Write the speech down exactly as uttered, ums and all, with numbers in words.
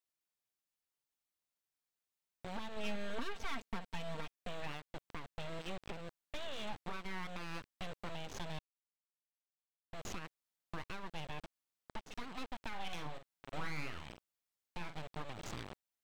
When you measure something like theoretical testing, you can see whether or not information is checked or elevated, but you don't necessarily know why that information